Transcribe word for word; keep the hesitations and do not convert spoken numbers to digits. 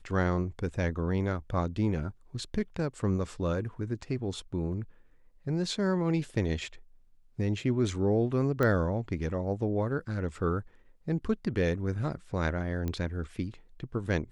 drowned Pythagorina Paudina was picked up from the flood with a tablespoon, and the ceremony finished. Then she was rolled on the barrel to get all the water out of her, and put to bed with hot flat irons at her feet to prevent